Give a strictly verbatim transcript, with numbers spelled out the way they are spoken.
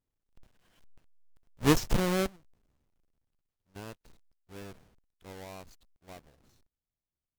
This time, not with the lost levels.